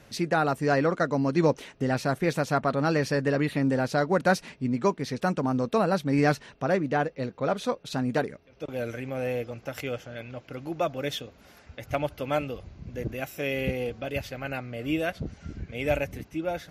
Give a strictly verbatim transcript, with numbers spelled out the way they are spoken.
visita a la ciudad de Lorca con motivo de las fiestas patronales de la Virgen de las Huertas, indicó que se están tomando todas las medidas para evitar el colapso sanitario. Que el ritmo de contagios nos preocupa, por eso estamos tomando desde hace varias semanas medidas, medidas restrictivas